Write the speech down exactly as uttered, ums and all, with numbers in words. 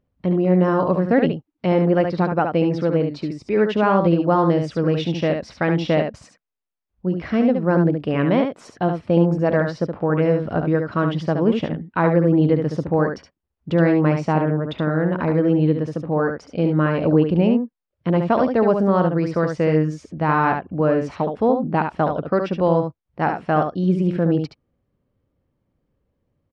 And we are now over thirty. And we like to talk about things related to spirituality, wellness, relationships, friendships. We kind of run the gamut of things that are supportive of your conscious evolution. I really needed the support during my Saturn return. I really needed the support in my awakening. And I felt like there wasn't a lot of resources that was helpful, that felt approachable, that felt easy for me to